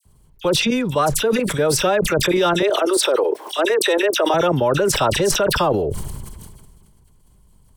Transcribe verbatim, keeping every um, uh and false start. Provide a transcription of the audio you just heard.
પછી વાસ્તવિક વ્યવસાય પ્રક્રિયાને અનુસરો અને તેને તમારા મોડેલ સાથે સરખાવો.